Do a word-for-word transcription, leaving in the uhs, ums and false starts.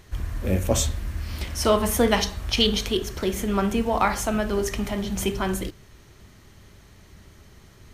uh, first. So obviously this change takes place on Monday. What are some of those contingency plans that